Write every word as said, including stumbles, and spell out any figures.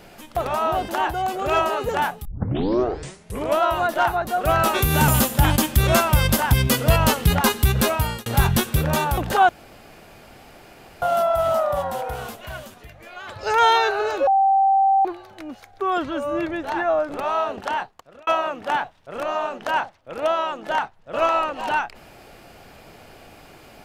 Ronda, ronda, ronda, ronda, ronda, ronda, ronda, ronda. Что же с ними делать? Ронда, ронда, ронда, ронда, ронда.